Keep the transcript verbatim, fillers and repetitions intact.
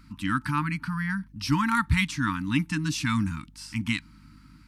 to your comedy career? Join our Patreon linked in the show notes and get